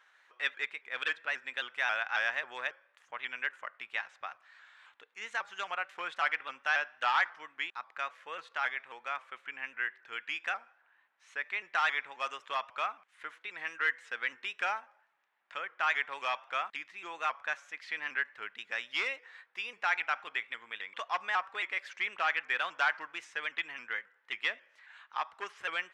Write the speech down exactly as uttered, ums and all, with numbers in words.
एक एक average price निकल के आया है, वो है फोर्टीन फोर्टी के आसपास। तो इस हिसाब से जो हमारा फर्स्ट टारगेट बनता है, दैट वुड बी आपका फर्स्ट टारगेट होगा फिफ्टीन थर्टी का, सेकेंड टारगेट होगा दोस्तों आपका फिफ्टीन सेवेंटी का, थर्ड टारगेट होगा आपका टी थ्री होगा आपका सिक्सटीन थर्टी का। ये तीन टारगेट आपको देखने को मिलेंगे। तो अब मैं आपको एक एक्सट्रीम टारगेट दे रहा हूं, that would be seventeen hundred. ठीक है, आपको सेवन